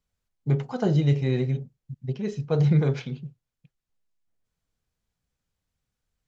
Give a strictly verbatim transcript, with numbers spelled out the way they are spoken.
Mais pourquoi t'as dit les clés? Les clés, les clés, c'est pas des meubles.